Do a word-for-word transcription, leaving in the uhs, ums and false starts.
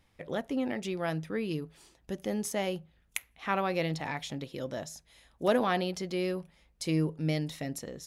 Let the energy run through you, but then say, how do I get into action to heal this? What do I need to do to mend fences?